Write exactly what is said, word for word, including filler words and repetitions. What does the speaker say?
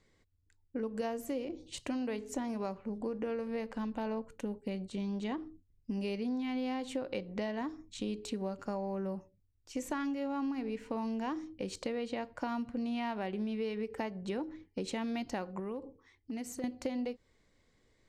Lugazi kitundu ekisangibwa ku luguudo oluva e Kampala okutuuka e Jinja ng'erinnya lyakyo eddala kiyitibwa Kawolo. Kisangibwamu ebifo nga ekitebe kya kkampuni y'abalimi b'ebikajjo ekya Meta Group ne Ssettendekero